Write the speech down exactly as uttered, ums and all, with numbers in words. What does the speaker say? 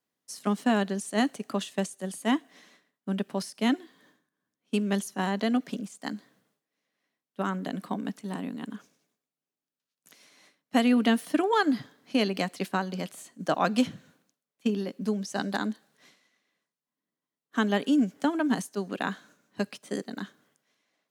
Från födelse till korsfästelse under påsken, himmelsfärden och pingsten. Då anden kommer till lärjungarna. Perioden från heliga trefaldighetsdag till domsöndagen handlar inte om de här stora högtiderna.